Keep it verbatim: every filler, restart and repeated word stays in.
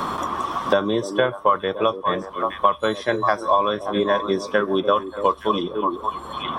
The Minister for Development and Cooperation has always been a minister without a portfolio.